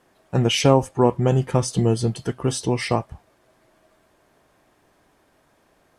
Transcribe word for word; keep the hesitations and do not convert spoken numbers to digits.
And the shelf brought many customers into the crystal shop.